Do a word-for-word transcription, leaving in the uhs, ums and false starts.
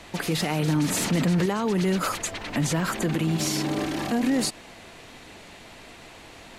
Eiland met een blauwe lucht, een zachte bries, een rust.